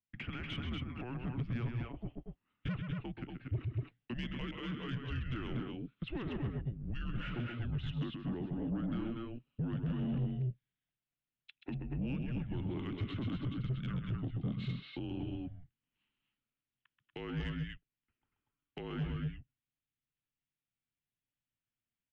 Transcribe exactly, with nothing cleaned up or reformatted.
The connection is important with the alcohol. Okay. I mean, I, I, I do now. That's why I have a weird, healthy respect for alcohol right now. Where I go, I want you in my life. I just had an interview with this. Um, I, I,